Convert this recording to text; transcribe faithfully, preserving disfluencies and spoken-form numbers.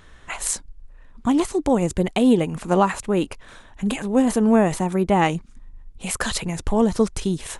Yes. My little boy has been ailing for the last week, and gets worse and worse every day. He's cutting his poor little teeth.